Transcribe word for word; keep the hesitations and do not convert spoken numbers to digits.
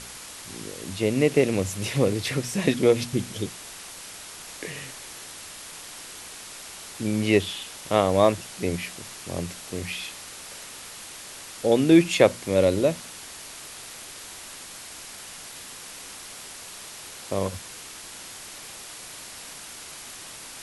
Cennet elması diyeyim adı çok saçma bir şekilde. İncir. Ha mantıklıymış bu. Mantıklıymış. Onda üç yaptım herhalde. Tamam.